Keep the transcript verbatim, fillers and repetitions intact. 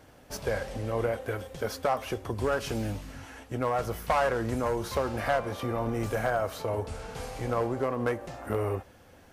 It's that, you know, that, that, that stops your progression. And, you know, as a fighter, you know, certain habits you don't need to have. So, you know, we're going to make uh,